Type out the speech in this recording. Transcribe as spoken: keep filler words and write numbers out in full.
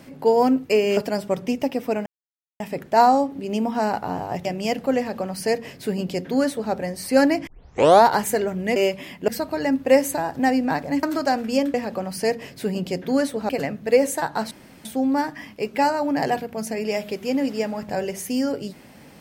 con eh, los transportistas que fueron afectados. Vinimos a, a este miércoles a conocer sus inquietudes, sus aprensiones, a hacer los negocios con la empresa Navimac, estando también a conocer sus inquietudes, sus que la empresa asuma eh, cada una de las responsabilidades que tiene. Hoy día hemos establecido y